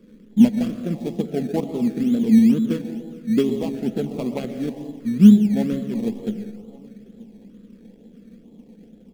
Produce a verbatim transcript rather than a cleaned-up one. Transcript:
Măcar când se comportă în primele minute, deja putem salva vieți din momentul respectiv.